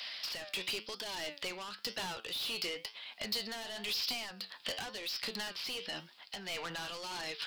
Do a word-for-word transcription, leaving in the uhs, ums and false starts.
After people died, they walked about as she did, and did not understand that others could not see them, and they were not alive.